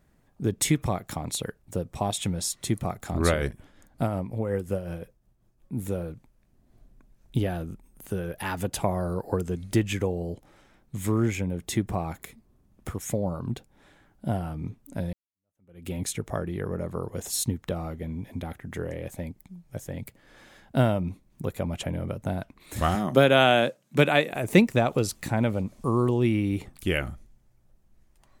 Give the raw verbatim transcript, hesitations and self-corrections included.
the Tupac concert, the posthumous Tupac concert, right. um, where the the yeah the avatar or the digital version of Tupac performed, um, I, but a gangster party or whatever with Snoop Dogg and, and Doctor Dre. I think I think. Um, look how much I know about that. Wow. But uh, but I, I think that was kind of an early yeah